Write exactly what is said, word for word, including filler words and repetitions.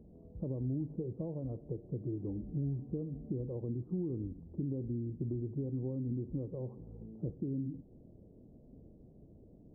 Aber Muße ist auch ein Aspekt der Bildung. Muße gehört auch in die Schulen. Kinder, die gebildet werden wollen, die müssen das auch verstehen.